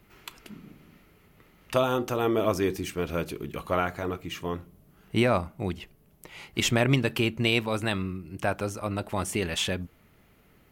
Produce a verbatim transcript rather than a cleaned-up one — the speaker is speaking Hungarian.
Talán, talán azért is, mert hát, hogy a Kalákának is van. Ja, úgy. És mert mind a két név az nem, tehát az, annak van szélesebb